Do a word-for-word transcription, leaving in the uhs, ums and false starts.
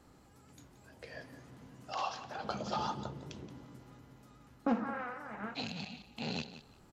Okay. Oh, I've got that.